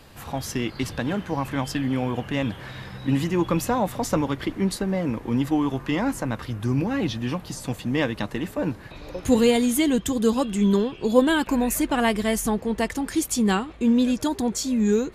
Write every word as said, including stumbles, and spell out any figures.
Français, espagnol pour influencer l'Union européenne. Une vidéo comme ça, en France, ça m'aurait pris une semaine. Au niveau européen, ça m'a pris deux mois et j'ai des gens qui se sont filmés avec un téléphone. Pour réaliser le tour d'Europe du non, Romain a commencé par la Grèce en contactant Christina, une militante anti-U E